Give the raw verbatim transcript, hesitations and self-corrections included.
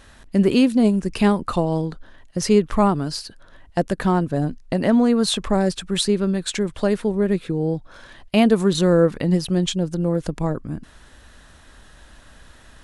In the evening the Count called, as he had promised, at the convent, and Emily was surprised to perceive a mixture of playful ridicule and of reserve in his mention of the north apartment.